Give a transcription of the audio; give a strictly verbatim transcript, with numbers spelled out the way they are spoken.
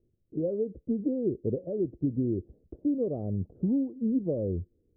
Eric D G oder Eric D G, Xynoran, True Evil,